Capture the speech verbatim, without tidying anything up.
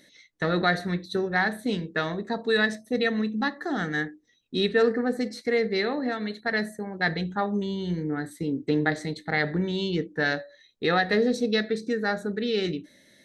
Então, eu gosto muito de lugar assim. Então, Icapu eu acho que seria muito bacana. E pelo que você descreveu, realmente parece ser um lugar bem calminho, assim, tem bastante praia bonita. Eu até já cheguei a pesquisar sobre ele.